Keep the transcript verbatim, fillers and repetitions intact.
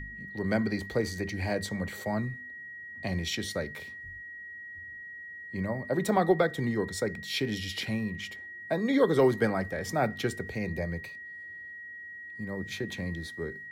remember these places that you had so much fun. And it's just like, you know, every time I go back to New York, it's like shit has just changed. And New York has always been like that. It's not just the pandemic. You know, shit changes, but